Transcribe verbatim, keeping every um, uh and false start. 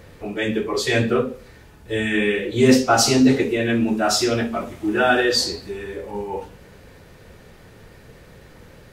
un veinte por ciento, eh, y es pacientes que tienen mutaciones particulares este, o